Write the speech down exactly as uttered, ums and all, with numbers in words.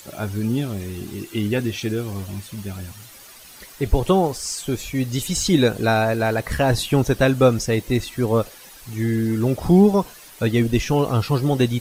à venir, et il y a des chefs-d'œuvre ensuite derrière. Et pourtant, ce fut difficile, la, la, la création de cet album. Ça a été sur du long cours. Il y a eu des ch- un changement d'éditeur